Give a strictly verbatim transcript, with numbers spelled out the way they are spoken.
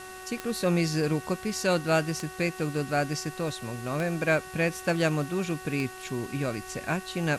Ciklusom iz rukopisa od dvadeset petog do dvadeset osmog novembra predstavljamo dužu priču Jovice Aćina